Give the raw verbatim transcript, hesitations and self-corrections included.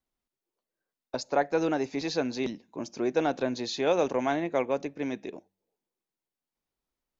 Es tracta d'un edifici senzill, construït en la transició del romànic al gòtic primitiu.